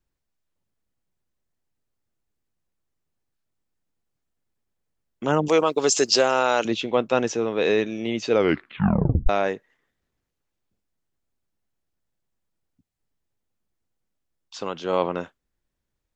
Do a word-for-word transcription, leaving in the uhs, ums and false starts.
Ma non voglio manco festeggiarli, cinquanta anni è stato ve- è l'inizio della vecchia. Dai, sono giovane.